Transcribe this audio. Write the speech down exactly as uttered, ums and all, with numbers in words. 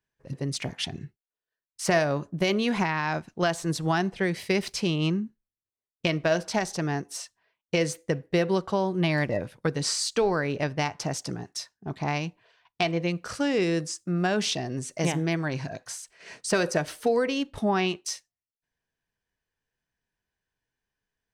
of instruction. So then you have lessons one through fifteen in both testaments is the biblical narrative or the story of that testament, okay? And it includes motions as yeah. memory hooks. So it's a forty-point